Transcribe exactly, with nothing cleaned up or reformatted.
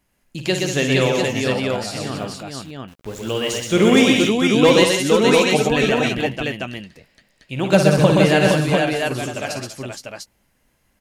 ¿Y qué sucedió en esa ocasión? Pues lo destruí, lo destruí completamente. Y nunca se puede olvidar, olvidar, olvidar,